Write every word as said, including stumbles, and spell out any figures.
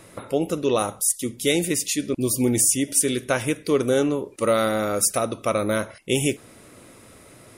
a ponta do lápis, que o que é investido nos municípios, ele está retornando para o estado do Paraná em recursos